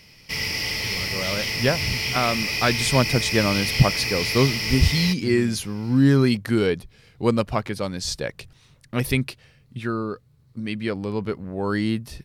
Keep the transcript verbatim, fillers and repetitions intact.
You want to go, Elliot? Yeah. Um, I just want to touch again on his puck skills. Those he is really good when the puck is on his stick. I think you're maybe a little bit worried